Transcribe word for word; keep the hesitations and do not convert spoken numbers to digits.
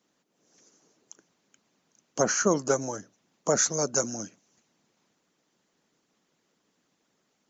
Пошел домой, пошла домой.